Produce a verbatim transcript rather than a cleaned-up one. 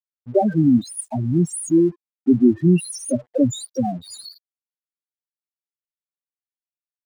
d'Arius en Mystique et de justes circonstances.